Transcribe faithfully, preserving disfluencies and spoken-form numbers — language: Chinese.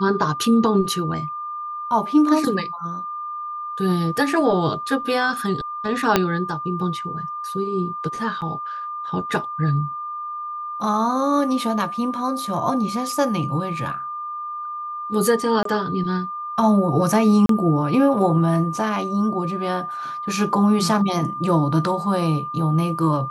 欢打乒乓球哎，哦，乒乓球但是没吗？对，但是我这边很很少有人打乒乓球哎，所以不太好好找人。哦，你喜欢打乒乓球？哦，你现在是在哪个位置啊？我在加拿大，你呢？哦，我我在英国，因为我们在英国这边，就是公寓嗯下面有的都会有那个